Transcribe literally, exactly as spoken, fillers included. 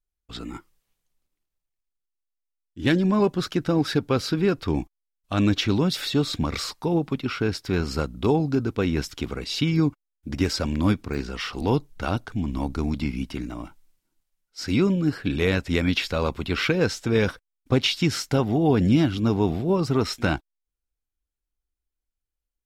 Я немало поскитался по свету, а началось все с морского путешествия задолго до поездки в Россию, где со мной произошло так много удивительного. С юных лет я мечтал о путешествиях, почти с того нежного возраста,